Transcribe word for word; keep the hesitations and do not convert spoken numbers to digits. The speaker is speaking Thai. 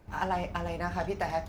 อะไรอะไรนะคะพี่แต๊ก